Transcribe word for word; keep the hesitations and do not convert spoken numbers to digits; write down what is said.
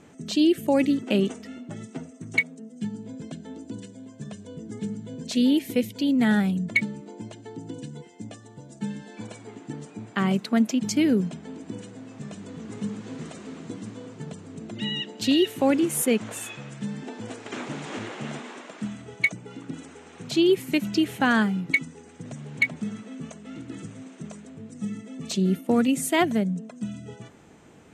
G forty-eight, G fifty-nine, I twenty-two, G forty-six, G fifty-five, G forty-seven,